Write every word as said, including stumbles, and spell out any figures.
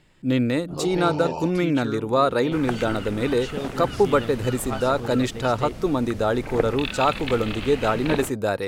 ನಿನ್ನೆ ಚೀನಾದ ಕುನ್ಮಿಂಗ್ನಲ್ಲಿರುವ ರೈಲು ನಿಲ್ದಾಣದ ಮೇಲೆ ಕಪ್ಪು ಬಟ್ಟೆ ಧರಿಸಿದ್ದ ಕನಿಷ್ಠ ಹತ್ತು ಮಂದಿ ದಾಳಿಕೋರರು ಚಾಕುಗಳೊಂದಿಗೆ ದಾಳಿ ನಡೆಸಿದ್ದಾರೆ.